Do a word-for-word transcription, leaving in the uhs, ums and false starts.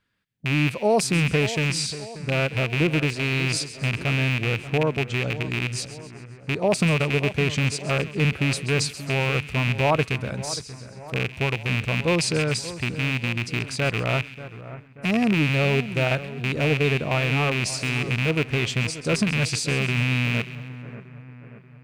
We've all seen patients that have liver disease and come in with horrible G I bleeds. We also know that liver patients are at increased risk for thrombotic events, for portal vein thrombosis, P E, D V T, et cetera. And we know that the elevated I N R we see in liver patients doesn't necessarily mean that